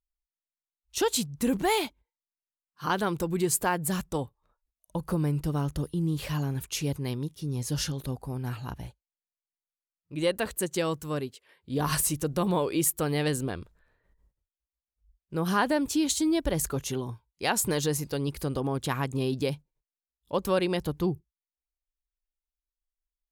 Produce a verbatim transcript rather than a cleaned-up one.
Čo ti drbe? Hádam, to bude stáť za to. Okomentoval to iný chalan v čiernej mikine so šoltovkou na hlave. Kde to chcete otvoriť? Ja si to domov isto nevezmem. No hádam ti ešte nepreskočilo. Jasné, že si to nikto domov ťahať nejde. Otvoríme to tu.